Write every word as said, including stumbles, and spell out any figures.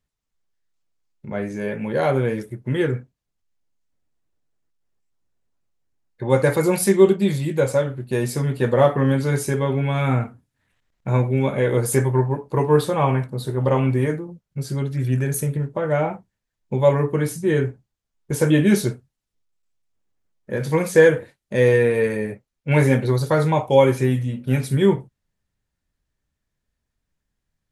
Mas é molhado, velho. Eu fiquei com medo. Eu vou até fazer um seguro de vida, sabe? Porque aí se eu me quebrar, pelo menos eu recebo alguma, alguma, é, eu recebo propor- proporcional, né? Então se eu quebrar um dedo, no seguro de vida eles têm que me pagar o valor por esse dedo. Você sabia disso? É, tô falando sério. É, um exemplo, se você faz uma pólice aí de quinhentos mil,